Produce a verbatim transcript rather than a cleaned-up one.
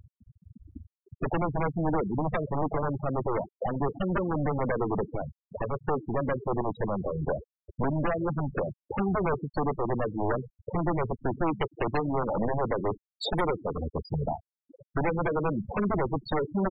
조금은 지나신 일에 무등산 국립공원 사무소와 양재 환경운동연합을 비롯한 다섯 개 기관단체들을 전한 가운데 문제안과 함께 평등어습제를 적용하기 위한 평등어습제 효율적 적용위원 업무협약을 칠월에 발표했습니다. 이번 협약은 평등어습제의